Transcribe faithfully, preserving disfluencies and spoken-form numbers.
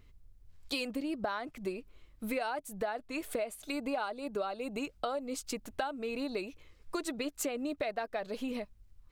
ਕੇਂਦਰੀ ਬੈਂਕ ਦੇ ਵਿਆਜ ਦਰ ਦੇ ਫੈਸਲੇ ਦੇ ਆਲੇ ਦੁਆਲੇ ਦੀ ਅਨਿਸ਼ਚਿਤਤਾ ਮੇਰੇ ਲਈ ਕੁੱਝ ਬੇਚੈਨੀ ਪੈਦਾ ਕਰ ਰਹੀ ਹੈ।